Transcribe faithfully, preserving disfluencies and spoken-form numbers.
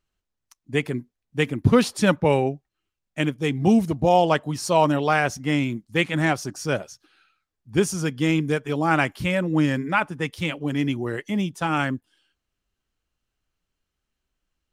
they can they can push tempo, and if they move the ball like we saw in their last game, they can have success. This is a game that the Illini can win. Not that they can't win anywhere, anytime